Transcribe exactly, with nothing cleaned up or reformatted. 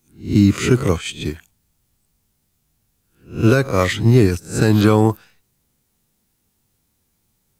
i przykrości. Lekarz nie jest sędzią